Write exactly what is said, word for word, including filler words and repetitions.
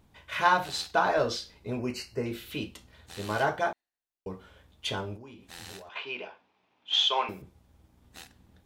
have styles in which they fit. The maraca or changui, guajira, son.